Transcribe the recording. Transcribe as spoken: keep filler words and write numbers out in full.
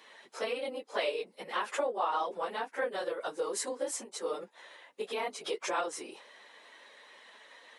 Played and he played, and after a while, one after another of those who listened to him began to get drowsy.